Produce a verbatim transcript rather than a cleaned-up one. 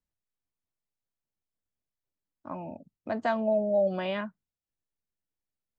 อ๋อมันจะงงงงไหมอะ